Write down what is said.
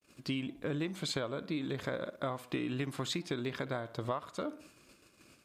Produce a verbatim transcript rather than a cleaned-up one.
die uh, lymfecellen, die liggen, of die lymfocyten liggen daar te wachten.